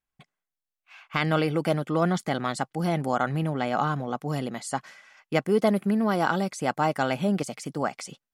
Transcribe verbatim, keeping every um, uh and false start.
Hän oli lukenut luonnostelmansa puheenvuoron minulle jo aamulla puhelimessa ja pyytänyt minua ja Aleksia paikalle henkiseksi tueksi.